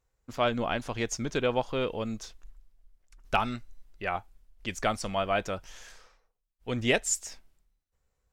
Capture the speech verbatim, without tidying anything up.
Fall nur einfach jetzt Mitte der Woche und dann, ja, geht's ganz normal weiter. Und jetzt